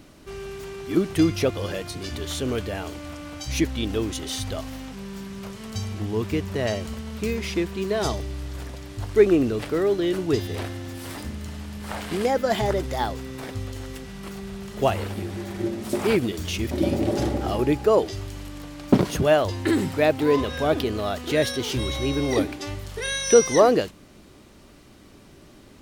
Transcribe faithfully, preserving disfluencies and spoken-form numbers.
You two chuckleheads need to simmer down. Shifty knows his stuff. Look at that. Here's Shifty now, bringing the girl in with him. Never had a doubt. Quiet, you. Evening, Shifty. How'd it go? Swell. Grabbed her in the parking lot just as she was leaving work. Took longer.